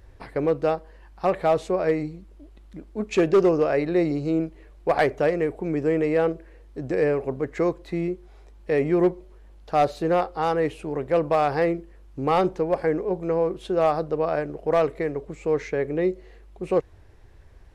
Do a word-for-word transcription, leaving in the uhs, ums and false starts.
maxkamadda halkaasoo ay ujeedadooda ay leeyihiin waxay tahay inay ku midaynayaan qurba joogtii Yurub taasina aanay suuragal ba ahayn maanta waxaynu ognahay sida haddaba aan qoraalkeena ku soo sheegnay ku soo